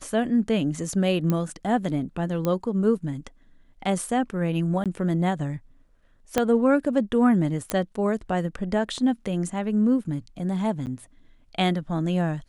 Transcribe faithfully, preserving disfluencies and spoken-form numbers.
certain things is made most evident by their local movement, as separating one from another. So the work of adornment is set forth by the production of things having movement in the heavens and upon the earth.